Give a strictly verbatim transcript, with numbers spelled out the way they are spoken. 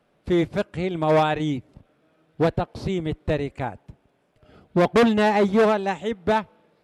في فقه المواريث وتقسيم التركات. وقلنا أيها الأحبة